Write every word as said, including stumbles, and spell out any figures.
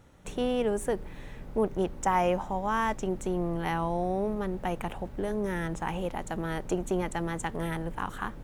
ที่รู้สึกหงุดหงิดใจเพราะว่าจริงๆแล้วมันไปกระทบเรื่องงานสาเหตุอาจจะมาจริงๆอาจจะมาจากงานหรือเปล่าคะ